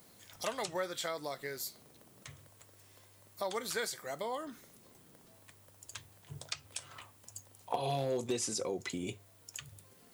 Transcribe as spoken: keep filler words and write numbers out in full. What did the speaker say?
I don't know where the child lock is. Oh, what is this? A grabo arm? Oh, this is O P.